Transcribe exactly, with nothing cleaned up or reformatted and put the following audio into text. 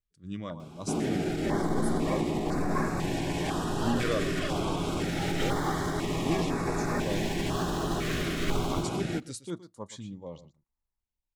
Внимание, на стол. А сколько это стоит, это вообще не важно.